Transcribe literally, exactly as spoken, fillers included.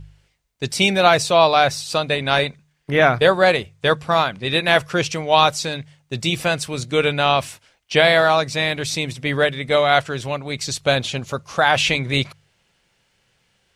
The team that I saw last Sunday night, yeah, they're ready. They're primed. They didn't have Christian Watson. The defense was good enough. Jair Alexander seems to be ready to go after his one-week suspension for crashing the